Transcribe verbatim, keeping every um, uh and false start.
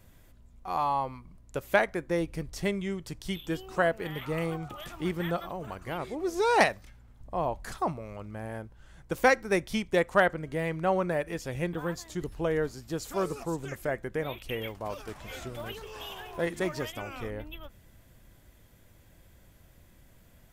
Um, the fact that they continue to keep this crap in the game, even though, oh my god, what was that? Oh, come on, man. The fact that they keep that crap in the game, knowing that it's a hindrance to the players, is just further proving the fact that they don't care about the consumers. They, they just don't care.